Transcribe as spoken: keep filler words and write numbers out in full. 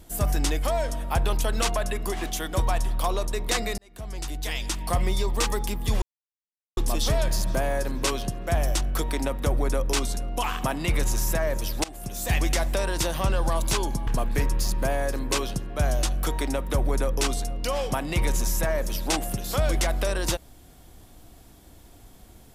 Something nigga, hey. I don't trust nobody, grip the trigger. Nobody call up the gang and they come and get gang. Cry me a river, give you a my bitch is bad and bullshit, bad. Cooking up dope with a Uzi. My niggas are savage, ruthless. Savage. We got thirties and hundred rounds too. My bitch is bad and bullshit, bad. Cooking up dope with a Uzi. My niggas are savage, ruthless. Hey. We got thirties and